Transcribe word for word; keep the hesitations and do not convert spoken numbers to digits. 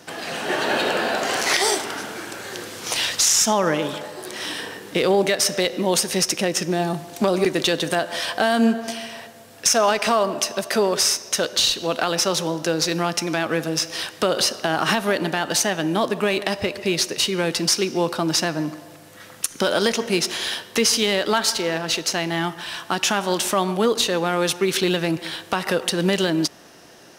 Sorry. It all gets a bit more sophisticated now. Well, you're the judge of that. Um, so I can't, of course, touch what Alice Oswald does in writing about rivers, but uh, I have written about the Severn, not the great epic piece that she wrote in Sleepwalk on the Severn, but a little piece. This year, last year, I should say now, I travelled from Wiltshire, where I was briefly living, back up to the Midlands.